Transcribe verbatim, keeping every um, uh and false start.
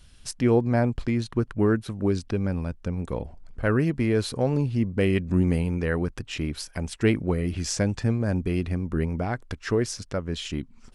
Is the old man pleased with words of wisdom, and let them go. Paraebius only he bade remain there with the chiefs, and straightway he sent him and bade him bring back the choicest of his sheep.